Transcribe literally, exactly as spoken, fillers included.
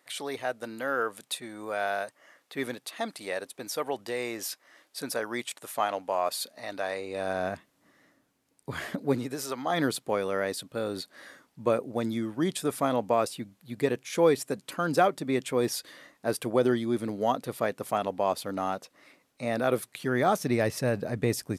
actually had the nerve to uh, to even attempt yet. It's been several days since I reached the final boss, and I uh, when you this is a minor spoiler, I suppose, but when you reach the final boss, you you get a choice that turns out to be a choice as to whether you even want to fight the final boss or not. And out of curiosity, I said I basically